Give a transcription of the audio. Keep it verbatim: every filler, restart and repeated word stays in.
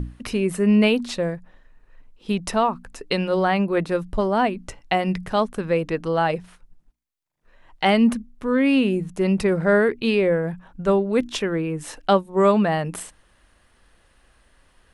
He's in nature. He talked in the language of polite and cultivated life, and breathed into her ear the witcheries of romance.